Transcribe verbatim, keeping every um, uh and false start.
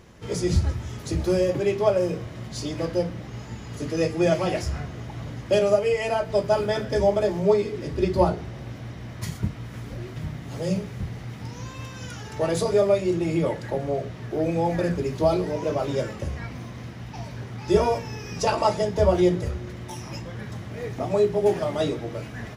Que si, si tú eres espiritual, si no te, si te descuidas, fallas. Pero David era totalmente un hombre muy espiritual. Amén. Por eso Dios lo eligió como un hombre espiritual, un hombre valiente. Dios llama a gente valiente. Vamos a ir un poco camallo, porque